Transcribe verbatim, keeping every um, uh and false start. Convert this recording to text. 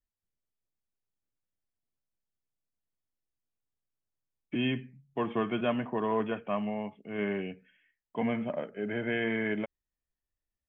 Sí, por suerte ya mejoró, ya estamos eh, comenza- eh, desde